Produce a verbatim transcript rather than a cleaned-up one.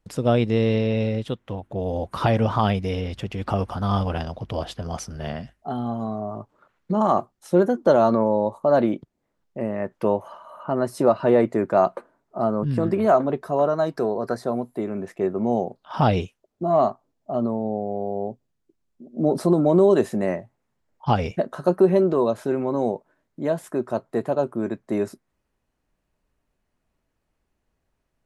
つがいで、ちょっとこう、買える範囲でちょいちょい買うかな、ぐらいのことはしてますね。ああ、まあ、それだったら、あの、かなり、えーっと、話は早いというか、あの、基本的にうん。はあんまり変わらないと私は思っているんですけれども、はい。まあ、あのも、そのものをですね、はい。価格変動がするものを安く買って高く売るっていう